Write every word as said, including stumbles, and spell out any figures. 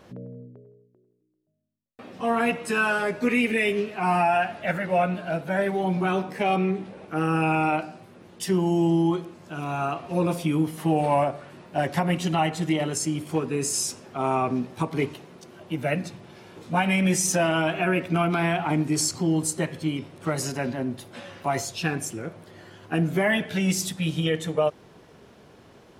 All right, uh, good evening, uh, everyone. A very warm welcome uh, to uh, all of you for uh, coming tonight to the L S E for this um, public event. My name is uh, Eric Neumeyer. I'm the school's Deputy President and Vice Chancellor. I'm very pleased to be here to welcome